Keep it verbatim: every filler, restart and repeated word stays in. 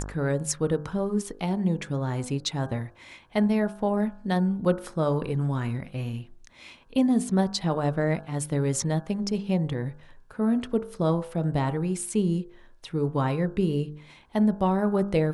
currents would oppose and neutralize each other, and therefore none would flow in wire A. Inasmuch, however, as there is nothing to hinder, current would flow from battery C through wire B, and the bar would therefore